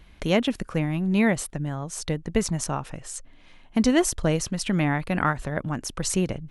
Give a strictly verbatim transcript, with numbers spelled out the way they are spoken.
the edge of the clearing nearest the mills stood the business office, and to this place Mister Merrick and Arthur at once proceeded.